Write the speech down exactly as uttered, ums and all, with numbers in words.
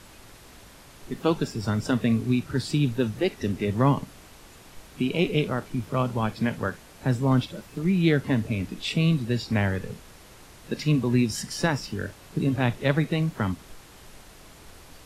It focuses on something we perceive the victim did wrong. The A A R P Fraud Watch Network has launched a three-year campaign to change this narrative. The team believes success here could impact everything from